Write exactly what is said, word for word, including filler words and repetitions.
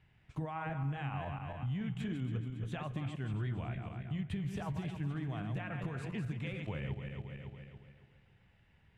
Subscribe now. YouTube Southeastern Rewind. YouTube Southeastern Rewind. That, of course, is the gateway.